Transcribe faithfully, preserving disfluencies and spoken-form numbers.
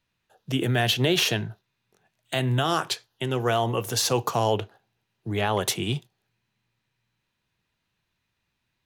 the imagination and not in the realm of the so-called reality,